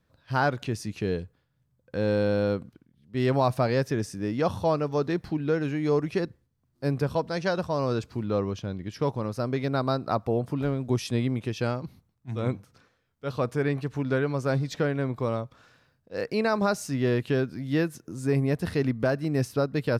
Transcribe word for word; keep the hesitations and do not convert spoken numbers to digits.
هر کسی که به یه موفقیت رسیده یا خانواده پولدار یارو که انتخاب نکرده خانواده‌اش پولدار باشن دیگه، چیکار کنه؟ مثلا بگه نه من بابام پول نمیدم گشنگی میکشم به خاطر اینکه پول داره مثلا هیچ کاری نمیکنم. این هم هست دیگه که یه ذهنیت خیلی بدی نسبت به